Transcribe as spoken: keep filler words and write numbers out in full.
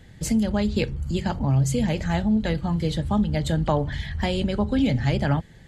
新嘅威脅以及俄羅斯喺太空對抗技術方面嘅進步，係美國官員喺特朗